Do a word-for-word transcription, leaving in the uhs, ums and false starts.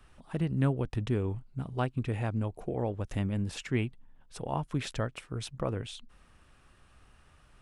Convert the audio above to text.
I didn't know what to do, not liking to have no quarrel with him in the street, so off we starts for his brother's.